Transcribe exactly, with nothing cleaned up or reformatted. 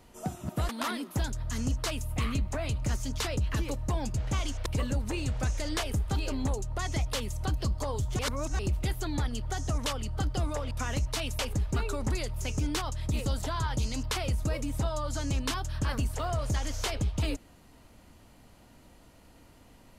I need tongue, I need face, I need brain, concentrate. I perform, patty, killer weed, rock a lace. Fuck the mode, buy the ace, fuck the goals. Get some money, fuck the rollie, fuck the rollie. Product case, my career taking off. These hoes jogging in place. Wear these hoes on their mouth, are these hoes out of shape? Hey.